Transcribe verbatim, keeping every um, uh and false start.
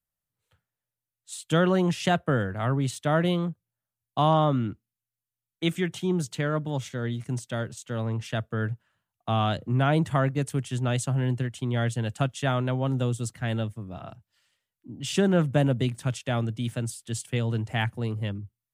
Sterling Shepard, are we starting? Um, if your team's terrible, sure, you can start Sterling Shepard. Uh, nine targets, which is nice, one hundred thirteen yards and a touchdown. Now, one of those was kind of, uh, shouldn't have been a big touchdown. The defense just failed in tackling him.